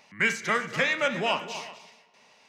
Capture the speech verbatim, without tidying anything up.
Mister Game and Watch.